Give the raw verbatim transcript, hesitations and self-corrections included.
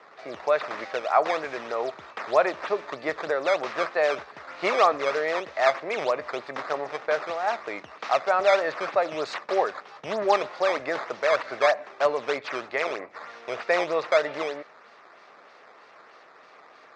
Questions because I wanted to know what it took to get to their level, just as he, on the other end, asked me what it took to become a professional athlete. I found out it's just like with sports. You want to play against the best because that elevates your game. When Stainville started getting